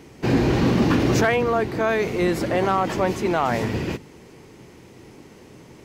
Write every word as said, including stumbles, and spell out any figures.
Train loco is N R twenty-nine.